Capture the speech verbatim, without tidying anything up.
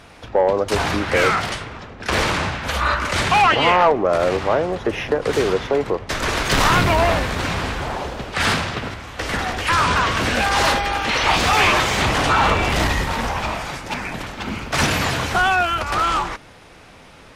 Spawn, I think he's dead. Oh, yeah. Wow, man, why am I so shit to do with a sniper?